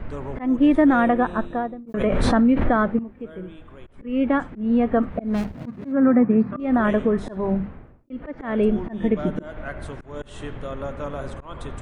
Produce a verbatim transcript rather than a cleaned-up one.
സംഗീത നാടക അക്കാദമിയുടെ സംയുക്താഭിമുഖ്യത്തിൽ ക്രീഡ നീയകം എന്ന കുട്ടികളുടെ ദേശീയ നാടകോത്സവവും ശില്പശാലയും സംഘടിപ്പിച്ചു.